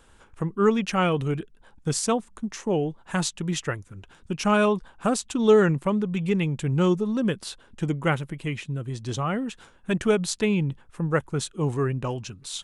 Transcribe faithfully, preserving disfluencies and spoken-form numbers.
From early childhood, the self-control has to be strengthened. The child has to learn from the beginning to know the limits to the gratification of his desires and to abstain from reckless overindulgence.